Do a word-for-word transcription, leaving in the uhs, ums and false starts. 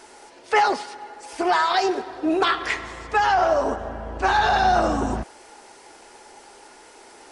Filth! Slime! Muck! Boo! Boo!